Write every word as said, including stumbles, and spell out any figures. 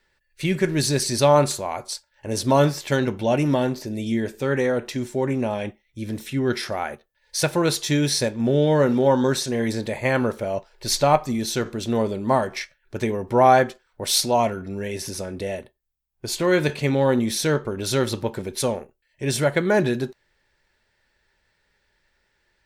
Few could resist his onslaughts, and as month turned to bloody month in the year Third Era two forty-nine, even fewer tried. Sepphoris the Second sent more and more mercenaries into Hammerfell to stop the usurper's northern march, but they were bribed or slaughtered and raised as undead. The story of the Camoran usurper deserves a book of its own. It is recommended that